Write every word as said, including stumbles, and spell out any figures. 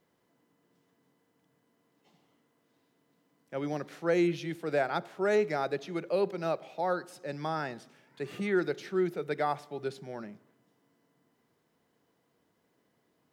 God, we want to praise you for that. I pray, God, that you would open up hearts and minds to hear the truth of the gospel this morning.